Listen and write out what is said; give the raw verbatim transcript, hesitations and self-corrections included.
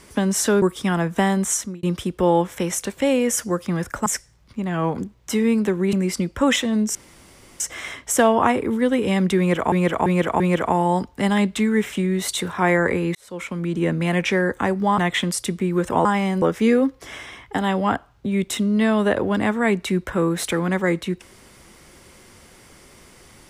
And so working on events, meeting people face to face, working with clients, you know, doing the reading these new potions. So I really am doing it all, doing it all, doing it all, doing it all. And I do refuse to hire a social media manager. I want connections to be with all of you. And I want you to know that whenever I do post or whenever I do